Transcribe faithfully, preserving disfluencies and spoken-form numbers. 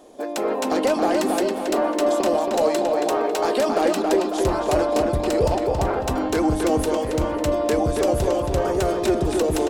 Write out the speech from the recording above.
I can buy you food, someone call you. I can buy you food, somebody call you. They will suffer, they will suffer, I am going to suffer.